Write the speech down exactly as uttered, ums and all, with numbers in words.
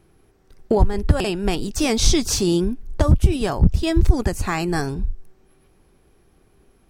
我们对每一件事情都具有天赋的才能。